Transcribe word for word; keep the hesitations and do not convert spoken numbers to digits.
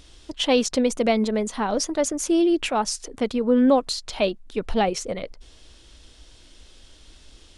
chase to Mister Benjamin's house, and I sincerely trust that you will not take your place in it.